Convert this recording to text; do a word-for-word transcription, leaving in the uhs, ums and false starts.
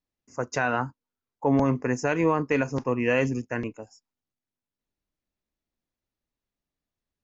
fachada como empresario ante las autoridades británicas.